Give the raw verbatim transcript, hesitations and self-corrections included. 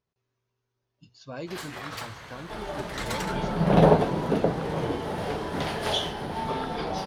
Die Zweige sind anfangs kantig mit gräulichen Stacheln.